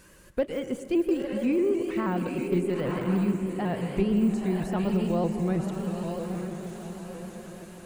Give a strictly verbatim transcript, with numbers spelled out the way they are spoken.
But uh, Stevie, you have visited and you've uh, been to some of the world's most